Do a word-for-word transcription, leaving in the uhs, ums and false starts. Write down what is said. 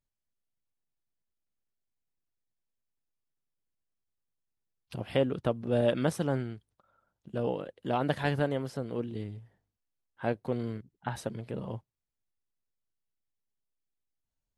طب حلو. طب آه، مثلا لو لو عندك حاجة تانية مثلا قول لي، حاجة تكون احسن من كده. اه.